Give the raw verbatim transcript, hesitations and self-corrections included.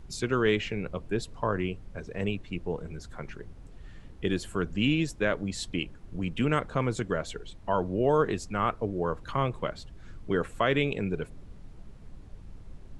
consideration of this party as any people in this country. It is for these that we speak. We do not come as aggressors. Our war is not a war of conquest. We are fighting in the defense